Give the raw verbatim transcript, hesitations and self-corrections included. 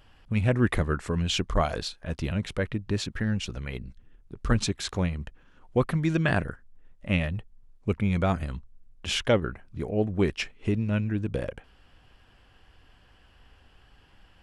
When he had recovered from his surprise at the unexpected disappearance of the maiden, the prince exclaimed, "What can be the matter?" and, looking about him, discovered the old witch hidden under the bed.